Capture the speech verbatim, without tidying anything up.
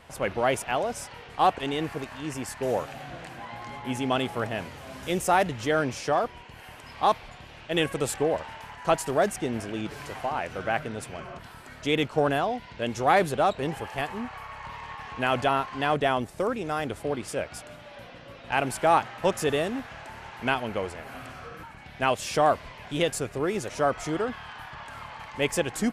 That's by Bryce Ellis. Up and in for the easy score. Easy money for him. Inside to Jaron Sharp. Up and in for the score. Cuts the Redskins lead to five. They're back in this one. Jaded Cornell then drives it up in for Kenton. Now, do now down thirty-nine to forty-six. Adam Scott hooks it in, and that one goes in. Now it's Sharp. He hits the three. He's a sharp shooter. Makes it a two